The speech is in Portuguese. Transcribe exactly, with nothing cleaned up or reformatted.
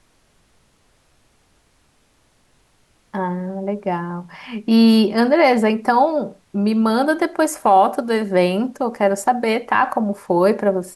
Ah, legal. E Andresa, então me manda depois foto do evento. Eu quero saber, tá? Como foi para você.